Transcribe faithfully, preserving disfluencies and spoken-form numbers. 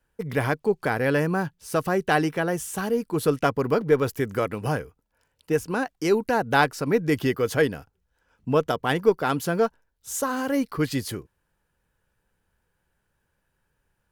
ग्राहकको कार्यालयमा सफाई तालिकालाई साह्रै कुशलतापूर्वक व्यवस्थित गर्नुभयो, त्यसमा एउटा दाग समेत देखिएको छैन। म तपाईँको कामसँग साह्रै खुसी छु।